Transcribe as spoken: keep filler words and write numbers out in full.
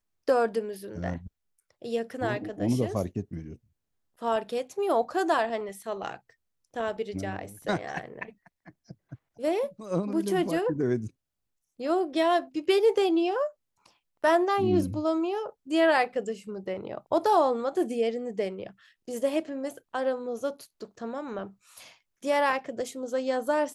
Dördümüzün de. Ha, Yakın onu, onu da arkadaşız. fark etmiyor diyorsun. Fark etmiyor. O kadar hani salak. Tabiri caizse Ha. yani. Ve Onu bu bile mi fark çocuk edemedin? yok ya bir beni deniyor. Benden yüz Hmm. bulamıyor. Diğer arkadaşımı deniyor. O da olmadı. Diğerini deniyor. Biz de hepimiz aramızda tuttuk, tamam mı? Diğer arkadaşımıza yazarsa